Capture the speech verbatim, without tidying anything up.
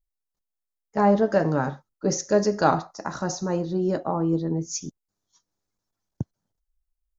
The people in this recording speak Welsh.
Gair o gyngor, gwisgo dy got achos mae ry oer yn y tŷ.